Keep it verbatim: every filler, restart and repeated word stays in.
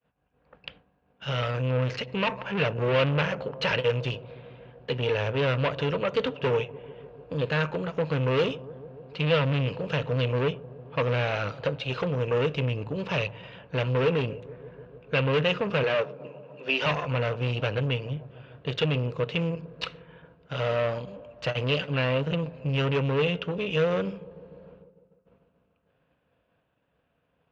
Ờ, ngồi trách móc hay là buồn bã cũng chả được làm gì. Tại vì là bây giờ mọi thứ cũng đã kết thúc rồi, người ta cũng đã có người mới, thì bây giờ mình cũng phải có người mới, hoặc là thậm chí không có người mới thì mình cũng phải làm mới mình. Làm mới đấy không phải là vì họ mà là vì bản thân mình ấy, để cho mình có thêm ờ, trải nghiệm này, có thêm nhiều điều mới thú vị hơn.